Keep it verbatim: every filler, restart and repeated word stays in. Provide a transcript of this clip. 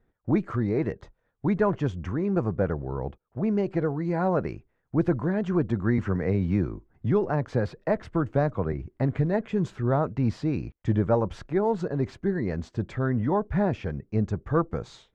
We create it. We don't just dream of a better world, we make it a reality. With a graduate degree from A U, you'll access expert faculty and connections throughout D C to develop skills and experience to turn your passion into purpose.